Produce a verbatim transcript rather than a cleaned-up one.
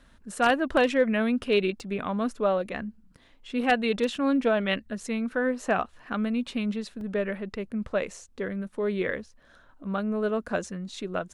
Besides the pleasure of knowing Katie to be almost well again, she had the additional enjoyment of seeing for herself how many changes for the better had taken place during the four years among the little cousins she loved